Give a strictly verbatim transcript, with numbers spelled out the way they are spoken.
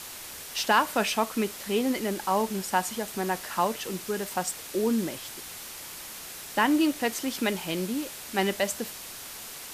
Starr vor Schock mit Tränen in den Augen saß ich auf meiner Couch und wurde fast ohnmächtig. Dann ging plötzlich mein Handy, meine beste